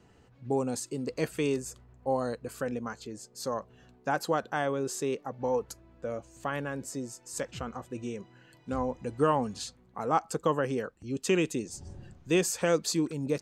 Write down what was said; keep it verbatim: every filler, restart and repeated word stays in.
bonus in the F As or the friendly matches. So that's what I will say about the finances section of the game. Now the grounds, a lot to cover here. Utilities. This helps you in getting